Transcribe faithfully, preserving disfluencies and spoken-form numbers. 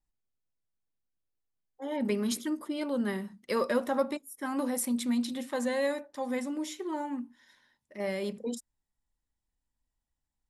É bem mais tranquilo, né? Eu, eu tava pensando recentemente de fazer talvez um mochilão. É, ir pra...